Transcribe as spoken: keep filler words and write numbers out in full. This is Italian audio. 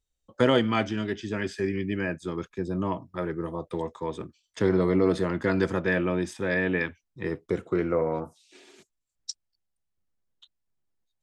Però immagino che ci siano i Stati Uniti di mezzo, perché se no avrebbero fatto qualcosa. Cioè credo che loro siano il grande fratello di Israele e per quello